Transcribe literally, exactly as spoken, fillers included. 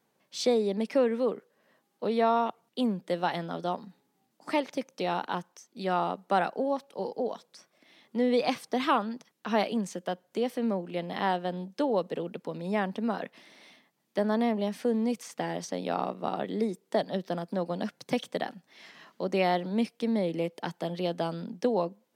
tjejer med kurvor. Och jag inte var en av dem. Själv tyckte jag att jag bara åt och åt. Nu i efterhand har jag insett att det förmodligen även då berodde på min hjärntumör. Den har nämligen funnits där sedan jag var liten utan att någon upptäckte den. Och det är mycket möjligt att den redan då